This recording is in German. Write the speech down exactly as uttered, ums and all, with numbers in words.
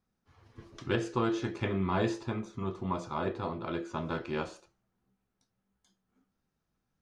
Westdeutsche kennen meistens nur Thomas Reiter und Alexander Gerst.